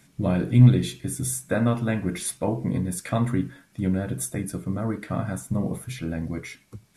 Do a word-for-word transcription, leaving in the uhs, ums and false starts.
While English is the standard language spoken in his country, the United States of America has no official language.